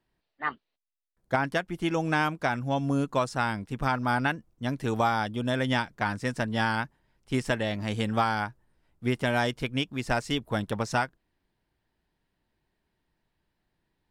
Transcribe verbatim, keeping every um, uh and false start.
นำการจัดพิธีลงนามการร่วมมือก่อสร้างที่ผ่านมานั้นยังถือว่าอยู่ในระยะการเซ็นสัญญาที่แสดงให้เห็นว่าวิทยาลัยเทคนิควิชาชีพแขวงจำปาสัก